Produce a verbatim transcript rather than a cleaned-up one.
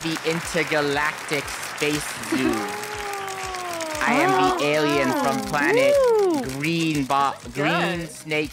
The Intergalactic Space Zoo. I am the alien from planet Green Bo Green Snake